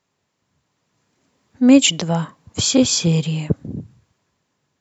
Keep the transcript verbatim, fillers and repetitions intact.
меч два все серии